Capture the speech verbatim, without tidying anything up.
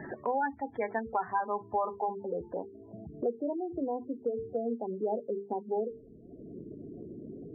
o hasta que hayan cuajado por completo. Les quiero mencionar que ustedes pueden cambiar el sabor